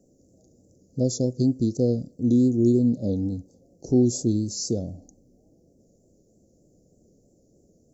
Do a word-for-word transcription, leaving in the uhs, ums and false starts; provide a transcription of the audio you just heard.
老少平彼得 Li Ruin and Ku Sui Xiao.